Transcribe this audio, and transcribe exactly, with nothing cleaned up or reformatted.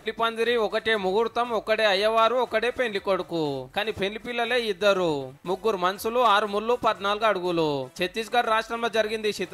పెళ్లి పందిరి ఒకటే ముహూర్తం, ఒకటే అయ్యవారు, ఒకటే పెళ్లి కొడుకు. కానీ పెళ్లి పిల్లలే ఇద్దరు. ముగ్గురు మనుషులు, ఆరు ముళ్ళు, పద్నాలుగు అడుగులు. ఛత్తీస్గఢ్ రాష్ట్రంలో జరిగింది.